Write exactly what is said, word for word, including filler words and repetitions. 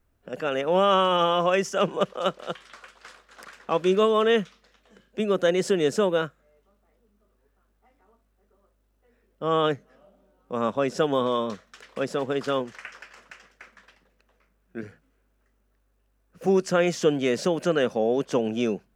阿隔籬，哇，開心啊！後邊嗰個咧，邊個帶你信耶穌㗎？啊，哇，開心啊！開心開心。夫妻信耶穌真係好重要。